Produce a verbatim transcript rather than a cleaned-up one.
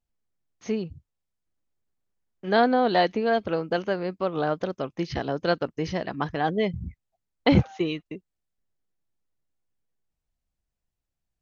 Sí. No, no, la te iba a preguntar también por la otra tortilla. La otra tortilla era más grande. Sí, sí.